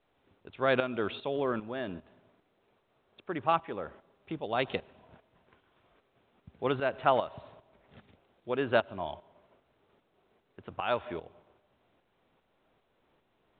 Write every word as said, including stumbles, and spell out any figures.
It's right under solar and wind. It's pretty popular. People like it. What does that tell us? What is ethanol? It's a biofuel.